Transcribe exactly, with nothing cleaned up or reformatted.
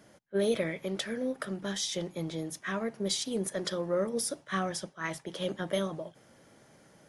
Later, internal combustion engines powered machines until rural power supplies became available.